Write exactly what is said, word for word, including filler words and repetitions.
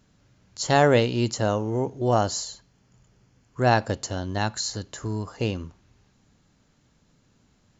Charioteer was ranked next to him.